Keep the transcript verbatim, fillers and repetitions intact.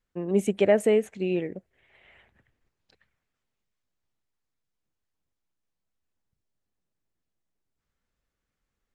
Ni siquiera sé describirlo.